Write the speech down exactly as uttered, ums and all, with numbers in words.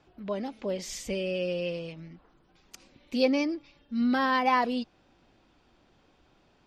bueno, pues eh, tienen maravillosos